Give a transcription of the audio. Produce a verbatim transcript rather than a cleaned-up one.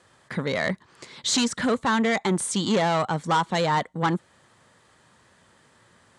career. She's co-founder and C E O of Lafayette one